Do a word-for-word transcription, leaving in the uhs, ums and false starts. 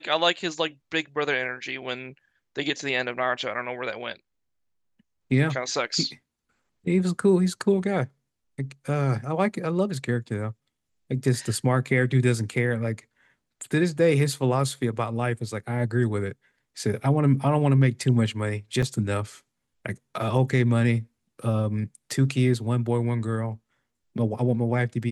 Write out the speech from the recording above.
I like his like big brother energy when they get to the end of Naruto. I don't know where that went. Yeah. Kind of sucks. He, he was cool. He's a cool guy. Like, uh, I like it. I love his character though. Like just the smart character who doesn't care. Like to this day, his philosophy about life is like I agree with it. He said, I want to I don't want to make too much money, just enough. Like uh, okay money. Um, two kids, one boy, one girl. My, I want my wife to be